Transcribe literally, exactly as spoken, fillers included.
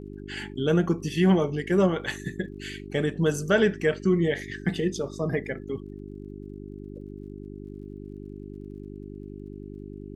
اللي انا كنت فيهم قبل كده م- كانت مزبله كرتون يا اخي، ما كانتش اغصانها كرتون.